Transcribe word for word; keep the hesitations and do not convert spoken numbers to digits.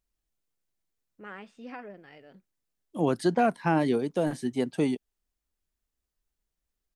马来西亚人来的。我知道他有一段时间退